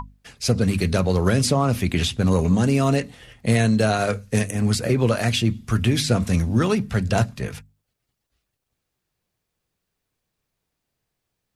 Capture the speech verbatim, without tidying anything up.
something he could double the rents on if he could just spend a little money on it, and uh, and was able to actually produce something really productive.